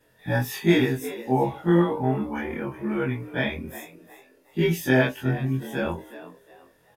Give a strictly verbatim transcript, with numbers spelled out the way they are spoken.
has his or her own way of learning things, he said to himself.